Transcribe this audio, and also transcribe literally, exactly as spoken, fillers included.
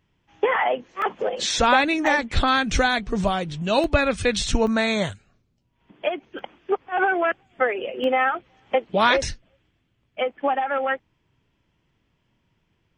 Yeah, exactly. Signing that contract provides no benefits to a man. It's whatever works for you, you know? It's, what? It's, it's whatever works.